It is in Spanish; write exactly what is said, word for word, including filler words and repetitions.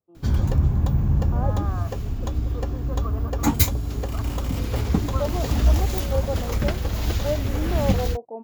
¿Cómo, cómo te fue con eso? ¿Fue lindo o lo